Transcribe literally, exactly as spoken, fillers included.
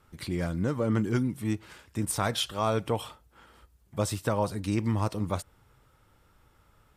erklären, ne? Weil man irgendwie den Zeitstrahl doch, was sich daraus ergeben hat und was